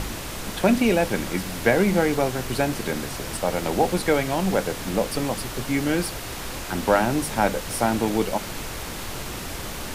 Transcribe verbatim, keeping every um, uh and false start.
twenty eleven is very, very well represented in this list. I don't know what was going on, whether lots and lots of perfumers and brands had sandalwood on